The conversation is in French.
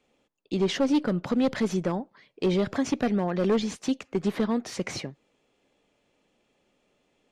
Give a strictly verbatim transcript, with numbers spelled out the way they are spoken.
Il est choisi comme premier président et gère principalement la logistique des différentes sections.